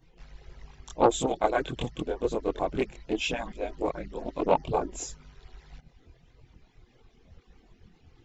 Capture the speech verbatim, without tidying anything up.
Also, I like to talk to members of the public and share with them what I know about plants.